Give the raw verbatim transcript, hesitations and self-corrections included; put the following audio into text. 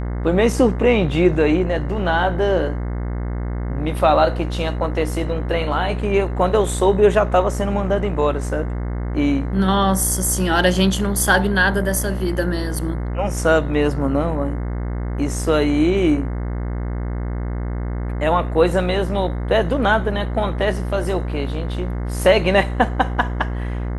Foi meio surpreendido aí, né? Do nada me falaram que tinha acontecido um trem lá e que eu, quando eu soube eu já tava sendo mandado embora, sabe? E Nossa senhora, a gente não sabe nada dessa vida mesmo. não sabe mesmo não, mãe. Isso aí é uma coisa mesmo, é do nada, né? Acontece, fazer o quê? A gente segue, né?